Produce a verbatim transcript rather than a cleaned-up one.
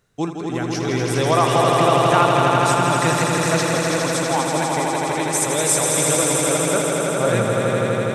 قول قول يعني شويه زي ورا حاره كده وبتاع مرسومه كده خشبه كده مرسومه على الطريق كده السواسع وفي جبل والكلام ده.